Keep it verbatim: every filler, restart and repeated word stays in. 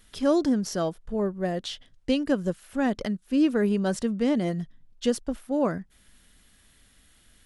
Killed himself, poor wretch. Think of the fret and fever he must have been in just before.